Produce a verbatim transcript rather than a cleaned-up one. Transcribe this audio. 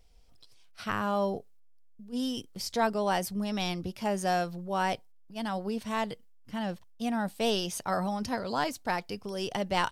how we struggle as women because of what, you know, we've had kind of in our face our whole entire lives practically about